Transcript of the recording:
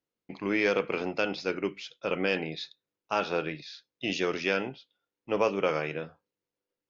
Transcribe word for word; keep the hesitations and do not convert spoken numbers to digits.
incloïa representants de grups armenis, àzeris i georgians, no va durar gaire.